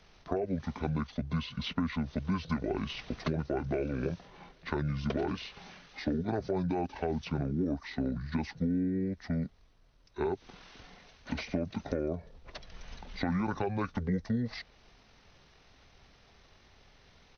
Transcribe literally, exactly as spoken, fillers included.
problem to connect for this, especially for this device, for twenty-five dollar one, Chinese device. So we're gonna find out how it's gonna work. So you just go to app, to start the car. So you're gonna connect the Bluetooth.